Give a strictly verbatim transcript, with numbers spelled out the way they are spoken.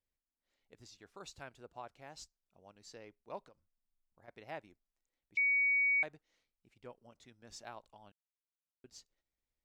If this is your first time to the podcast, I want to say welcome. We're happy to have you. Be sure to subscribe if you don't want to miss out on episodes.